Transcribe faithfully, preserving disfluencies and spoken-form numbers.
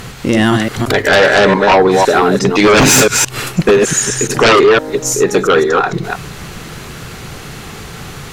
Yeah. Like, I, I'm always down to do it. It's, it's great. It's, it's a great time.